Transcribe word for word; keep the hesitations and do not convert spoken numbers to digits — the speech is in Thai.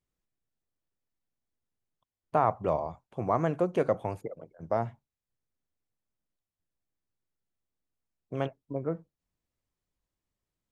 ตับเหรอผมว่ามันก็เกี่ยวกับของเสียเหมือนกันป่ะมันมันก็